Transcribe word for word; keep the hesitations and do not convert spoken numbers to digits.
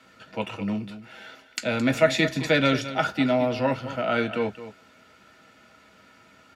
wordt genoemd. Uh, mijn fractie heeft in tweeduizend achttien al haar zorgen geuit op